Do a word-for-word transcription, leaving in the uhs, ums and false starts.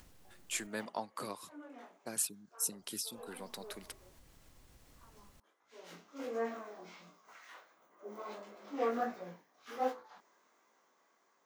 Tu m'aimes encore? Ça, c'est une, c'est une question que j'entends tout le temps.